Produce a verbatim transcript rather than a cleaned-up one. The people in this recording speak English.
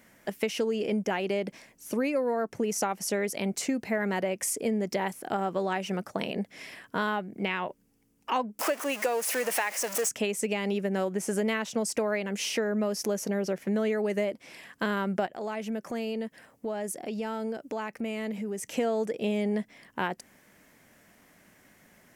officially indicted three Aurora police officers and two paramedics in the death of Elijah McClain. Um, now, I'll quickly go through the facts of this case again, even though this is a national story and I'm sure most listeners are familiar with it. Um, but Elijah McClain was a young black man who was killed in uh,